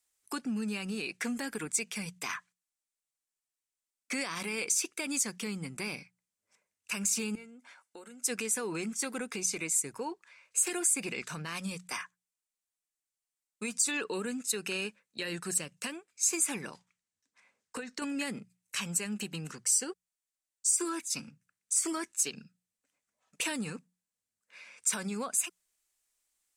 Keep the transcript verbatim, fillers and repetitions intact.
꽃 문양이 금박으로 찍혀 있다. 그 아래 식단이 적혀 있는데 당시에는 오른쪽에서 왼쪽으로 글씨를 쓰고 세로 쓰기를 더 많이 했다. 윗줄 오른쪽에 열구자탕 신설로, 골동면 간장 비빔국수, 수어증, 숭어찜, 편육, 전유어 생